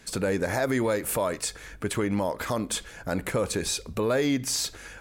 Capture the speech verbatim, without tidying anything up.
Today, the heavyweight fight between Mark Hunt and Curtis Blaydes.